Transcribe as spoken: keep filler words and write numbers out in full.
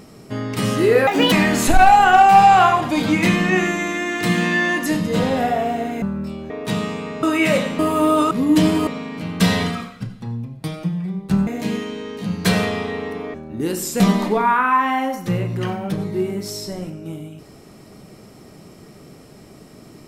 There's hope for you today. Ooh, yeah. Ooh, ooh. Listen, choirs, they're gonna be singing.